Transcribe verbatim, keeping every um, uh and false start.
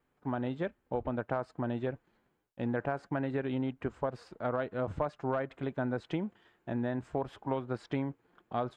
manager. Open the task manager. In the task manager, you need to first uh, right uh, first right click on the stream, and then force close the stream. Also